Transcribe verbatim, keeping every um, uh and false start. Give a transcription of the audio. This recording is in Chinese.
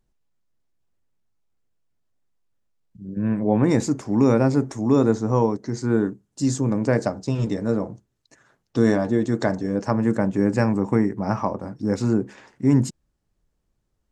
嗯，我们也是途乐，但是途乐的时候就是技术能再长进一点那种。对啊，就就感觉他们就感觉这样子会蛮好的，也是因为你